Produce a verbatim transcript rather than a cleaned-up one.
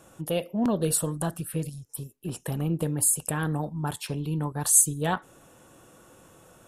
Uno dei soldati feriti, il tenente messicano Marcelino García